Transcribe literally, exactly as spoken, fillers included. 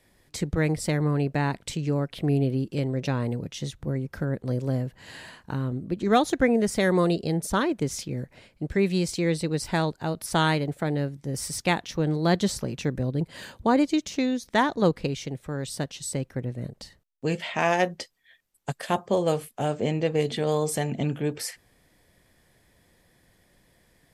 to bring ceremony back to your community in Regina, which is where you currently live. Um, but you're also bringing the ceremony inside this year. In previous years, it was held outside in front of the Saskatchewan Legislature building. Why did you choose that location for such a sacred event? We've had a couple of, of individuals and, and groups